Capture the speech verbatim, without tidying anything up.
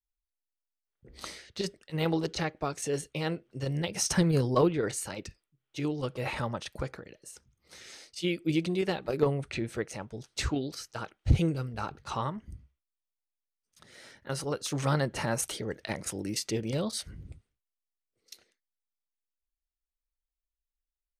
Just enable the checkboxes, and the next time you load your site, do look at how much quicker it is. So you, you can do that by going to, for example, tools dot pingdom dot com. And so let's run a test here at X L E Studios.